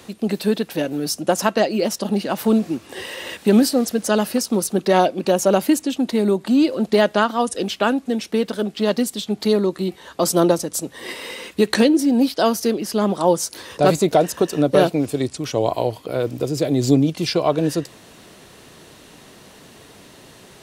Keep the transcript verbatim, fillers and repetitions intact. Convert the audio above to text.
getötet werden müssten. Das hat der I S doch nicht erfunden. Wir müssen uns mit Salafismus, mit der, mit der salafistischen Theologie und der daraus entstandenen späteren dschihadistischen Theologie auseinandersetzen. Wir können sie nicht aus dem Islam raus. Darf das, ich Sie ganz kurz unterbrechen, ja, für die Zuschauer auch? Das ist ja eine sunnitische Organisation.